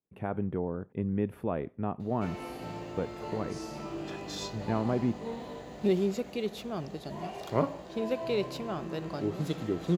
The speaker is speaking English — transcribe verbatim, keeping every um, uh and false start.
cabin door in mid-flight, not once, but twice. Now it might be. 근데 흰색끼리 치면 안 되지 않냐? 어? 흰색끼리 치면 안 되는 거 아니야? 뭐 흰색끼리 흰